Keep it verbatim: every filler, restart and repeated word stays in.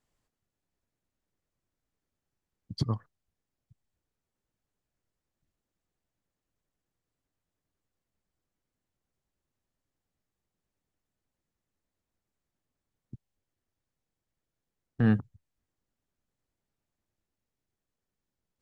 صح. مم.